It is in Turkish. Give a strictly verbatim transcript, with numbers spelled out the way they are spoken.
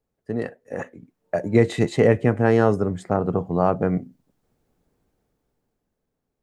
Seni e, e, geç şey erken falan yazdırmışlardır okula. Ben